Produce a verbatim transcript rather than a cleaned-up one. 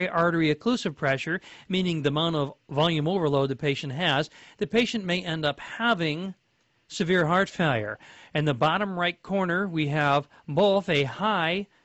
artery occlusive pressure, meaning the amount of volume overload the patient has, the patient may end up having severe heart failure. In the bottom right corner, we have both a high